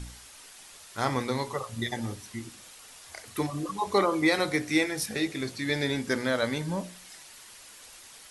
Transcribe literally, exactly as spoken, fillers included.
Ah, mondongo colombiano, sí. Tu mondongo colombiano que tienes ahí, que lo estoy viendo en internet ahora mismo.